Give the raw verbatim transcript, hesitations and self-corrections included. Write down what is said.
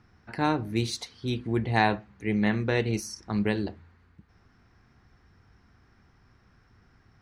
Jaka wished he would have remembered his umbrella.